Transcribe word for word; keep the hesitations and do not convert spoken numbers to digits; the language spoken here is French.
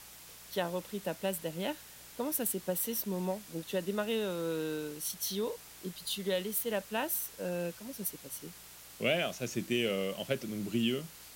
qui a repris ta place derrière. Comment ça s'est passé ce moment? Donc tu as démarré euh, C T O et puis tu lui as laissé la place. Euh, comment ça s'est passé? Ouais, alors ça c'était euh, en fait donc Brieux.